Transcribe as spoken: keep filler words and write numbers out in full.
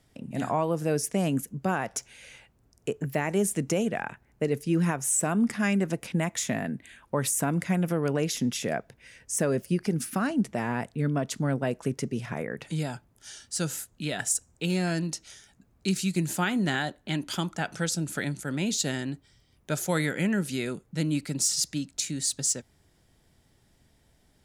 and yeah. all of those things. But it, that is the data, that if you have some kind of a connection or some kind of a relationship, so if you can find that, you're much more likely to be hired. Yeah. So f- yes. And if you can find that and pump that person for information before your interview, then you can speak to specific.